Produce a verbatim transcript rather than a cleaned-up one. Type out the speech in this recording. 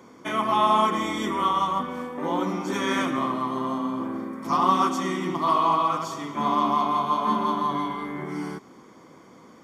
하리라 언제나 다짐하지만